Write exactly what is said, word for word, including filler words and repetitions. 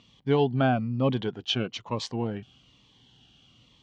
The old man nodded at the church across the way.